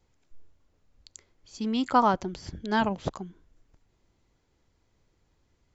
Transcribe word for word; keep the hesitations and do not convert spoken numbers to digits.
семейка адамс на русском